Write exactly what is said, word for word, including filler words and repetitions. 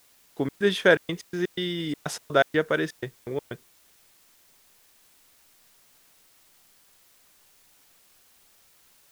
comidas diferentes e a saudade de aparecer em algum momento.